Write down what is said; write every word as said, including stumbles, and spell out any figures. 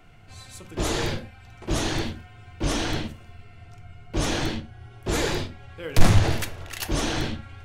Something there. There it is.